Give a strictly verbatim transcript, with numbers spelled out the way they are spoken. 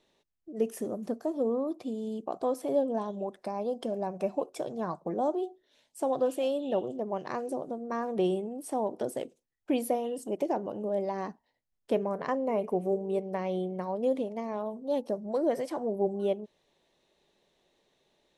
Lịch sử ẩm thực các thứ thì bọn tôi sẽ được làm một cái như kiểu làm cái hội chợ nhỏ của lớp ý. Xong bọn tôi sẽ nấu những cái món ăn, xong bọn tôi mang đến, xong bọn tôi sẽ present với tất cả mọi người là cái món ăn này của vùng miền này nó như thế nào. Như là kiểu mỗi người sẽ chọn một vùng miền.